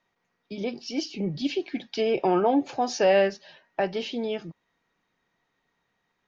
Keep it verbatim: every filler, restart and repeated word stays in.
Il existe une difficulté en langue française à définir